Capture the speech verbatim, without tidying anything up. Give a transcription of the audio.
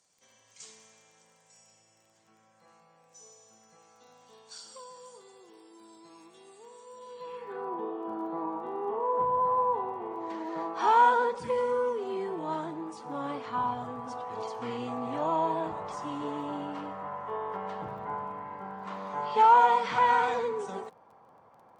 How do you want my hand between your teeth? Your hands are